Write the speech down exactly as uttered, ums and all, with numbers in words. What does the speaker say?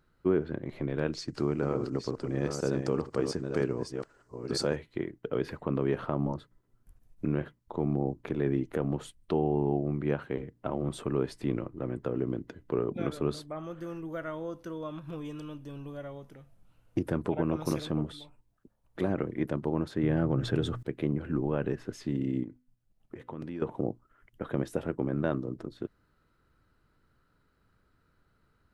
Tuve, o sea, en general sí tuve la, la oportunidad de estar en todos los países, pero tú sabes que a veces cuando viajamos no es como que le dedicamos todo un viaje a un solo destino, lamentablemente. Pero Claro, nos nosotros vamos de un lugar a otro, vamos moviéndonos de un lugar a otro y tampoco para no conocer un poco conocemos, más. claro, y tampoco no se llegan a conocer esos pequeños lugares así escondidos como los que me estás recomendando. Entonces,